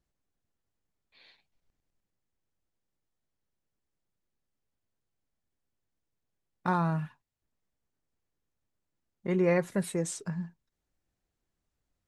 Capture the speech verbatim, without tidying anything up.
Ah, ele é francês.